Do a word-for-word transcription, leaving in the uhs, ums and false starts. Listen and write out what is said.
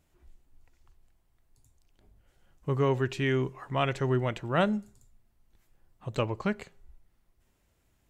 We'll go over to our monitor we want to run. I'll double click.